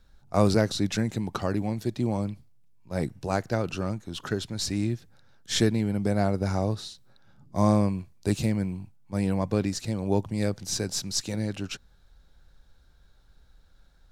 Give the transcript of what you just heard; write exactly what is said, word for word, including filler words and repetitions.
I was actually drinking Bacardi one fifty-one, like blacked out drunk. It was Christmas Eve. Shouldn't even have been out of the house. Um, they came and my, you know, my buddies came and woke me up and said some skinheads were. Tr-